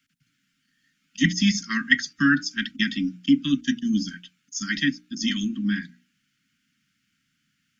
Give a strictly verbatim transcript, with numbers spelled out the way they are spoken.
Gypsies are experts at getting people to do that, cited the old man.